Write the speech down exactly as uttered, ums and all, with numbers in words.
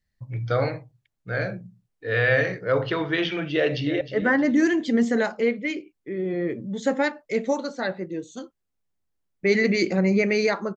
Então, né, é, é o que eu vejo no dia a dia. E ben de diyorum ki mesela evde e, bu sefer efor da sarf ediyorsun. Belli bir hani yemeği yapmak